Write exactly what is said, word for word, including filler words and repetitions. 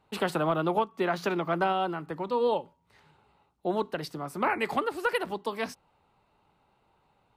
しかしたらまだ残っていらっしゃるのかななんてことを思ったりしてます。まあね、こんなふざけたポッドキャスト